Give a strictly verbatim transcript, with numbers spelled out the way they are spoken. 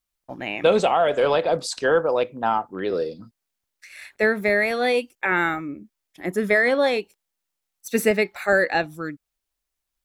name. Those are. They're like obscure, but like not really. They're very like, um, it's a very like specific part of